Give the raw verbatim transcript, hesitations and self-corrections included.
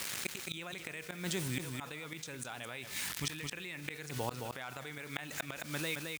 ये वाले करियर पे मैं जो वीडियो बनाते हुए अभी चल जा रहे हैं भाई, मुझे लिटरली अंडरटेकर से बहुत बहुत प्यार था भाई मेरे, मैं मतलब मतलब